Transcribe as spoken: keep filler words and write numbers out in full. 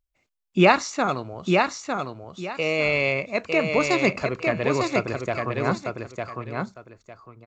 Η Arsenal όμως, η Arsenal όμως, έπιανε πόσα εφ έι Cup έπιανε πόσα στα τελευταία χρόνια.